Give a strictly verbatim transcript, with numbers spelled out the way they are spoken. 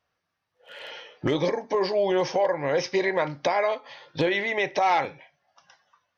Le groupe joue une forme expérimentale de heavy metal.